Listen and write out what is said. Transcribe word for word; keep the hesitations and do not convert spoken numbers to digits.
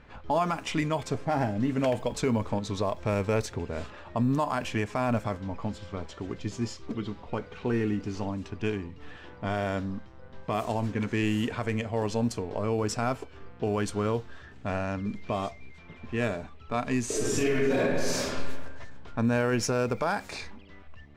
I'm actually not a fan, even though I've got two of my consoles up uh, vertical there, I'm not actually a fan of having my consoles vertical, which is this was quite clearly designed to do. Um, but I'm going to be having it horizontal. I always have, always will. Um, but yeah, that is the Series X. And there is uh, the back.